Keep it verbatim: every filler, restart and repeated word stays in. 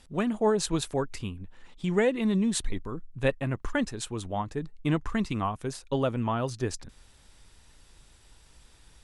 When Horace was fourteen, he read in a newspaper that an apprentice was wanted in a printing office eleven miles distant.